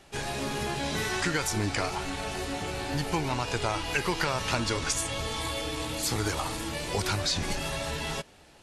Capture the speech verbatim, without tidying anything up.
くがつむいか、日本が待ってたエコカー誕生です。それではお楽しみに。